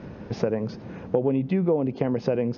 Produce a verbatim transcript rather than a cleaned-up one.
settings. But when you do go into camera settings,